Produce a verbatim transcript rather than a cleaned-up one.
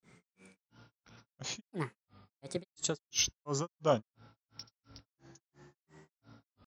Афина, Я тебе сейчас прочитала задание.